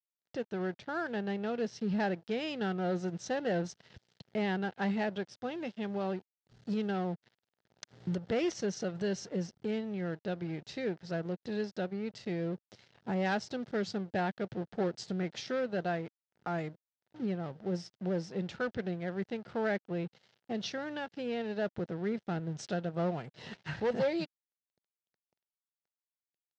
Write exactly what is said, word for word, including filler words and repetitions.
at the return, and I noticed he had a gain on those incentives, and I had to explain to him, well, you know, the basis of this is in your W two, because I looked at his W two. I asked him for some backup reports to make sure that I, I, you know, was was interpreting everything correctly, and sure enough, he ended up with a refund instead of owing. Well, there you